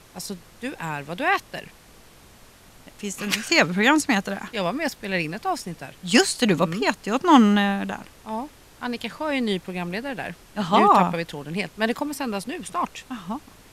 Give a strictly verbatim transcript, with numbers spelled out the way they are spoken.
Alltså, du är vad du äter. Finns det ett tv-program som heter det? Jag var med och spelade in ett avsnitt där. Just det, du var mm. petig åt någon uh, där. Ja, Annika Sjö är ny programledare där. Jaha. Nu tappar vi tråden helt. Men det kommer sändas nu, snart. Jaha.